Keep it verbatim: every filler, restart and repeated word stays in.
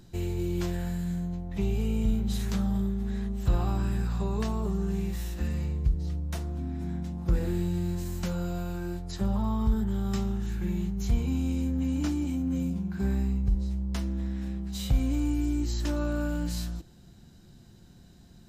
Beams from thy holy face, with the dawn of redeeming grace, Jesus.